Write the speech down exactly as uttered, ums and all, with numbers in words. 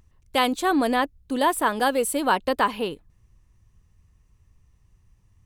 त्यांच्या मनात तुला सांगावेसे वाटत आहे.